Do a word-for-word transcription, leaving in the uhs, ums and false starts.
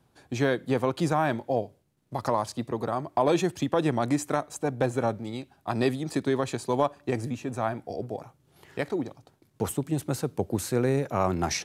že je velký zájem o bakalářský program, ale že v případě magistra jste bezradný a nevím, cituji vaše slova, jak zvýšit zájem o obor. Jak to udělat? Postupně jsme se pokusili a naš,